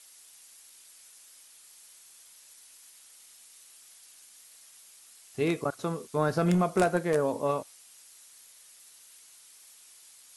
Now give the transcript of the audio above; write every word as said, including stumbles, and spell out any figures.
Sí, con, eso- con esa misma plata que o- o-